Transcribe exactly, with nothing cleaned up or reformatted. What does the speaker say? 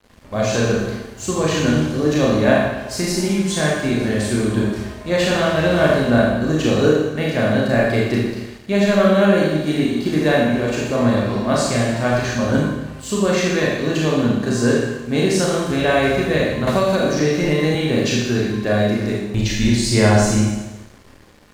Başladı. Subaşının Ilıcalı'ya sesini yükselttiği sürdü. Yaşananların ardından Ilıcalı mekanı terk etti. Yaşananlarla ilgili ikiliden bir açıklama yapılmazken tartışmanın Subaşı ve Ilıcalı'nın kızı Melisa'nın velayeti ve nafaka ücreti nedeniyle çıktığı iddia edildi. Hiçbir siyasi